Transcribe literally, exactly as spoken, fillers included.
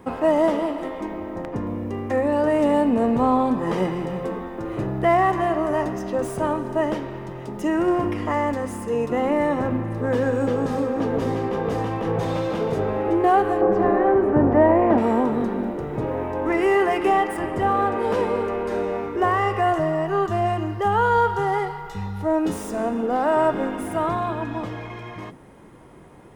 Early in the morning, that little extra something to kind of see them through. Nothing turns the day on, really gets it dawning, like a little bit of loving from some loving someone.